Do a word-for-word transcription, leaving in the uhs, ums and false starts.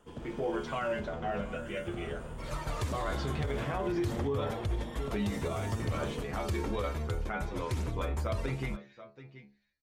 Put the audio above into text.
before retiring to Ireland at the end of the year. All right, so Kevin, how does this work for you guys commercially? How does it work for Tantalus to play? So I'm thinking, so I'm thinking.